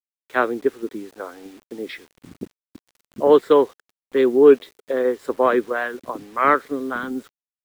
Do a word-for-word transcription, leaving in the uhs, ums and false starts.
calving difficulty is not an issue. Also, they would uh, survive well on marginal lands